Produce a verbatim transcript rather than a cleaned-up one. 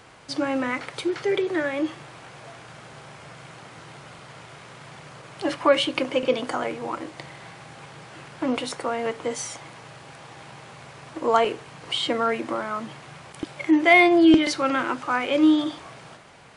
This is my Mac two thirty-nine. Of course you can pick any color you want. I'm just going with this light shimmery brown. And then you just want to apply any